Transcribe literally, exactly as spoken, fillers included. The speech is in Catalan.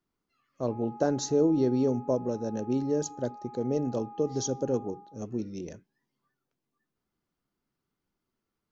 Al voltant seu hi havia un poble de navilles pràcticament del tot desaparegut avui dia.